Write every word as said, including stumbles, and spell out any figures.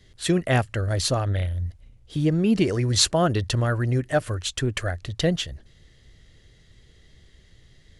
Soon after I saw a man, he immediately responded to my renewed efforts to attract attention.